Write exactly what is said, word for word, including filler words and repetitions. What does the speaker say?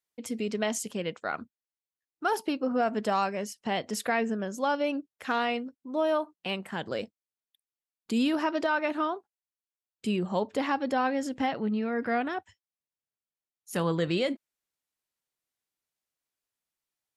to be domesticated from. Most people who have a dog as a pet describe them as loving, kind, loyal, and cuddly. Do you have a dog at home? Do you hope to have a dog as a pet when you are a grown-up? So, Olivia,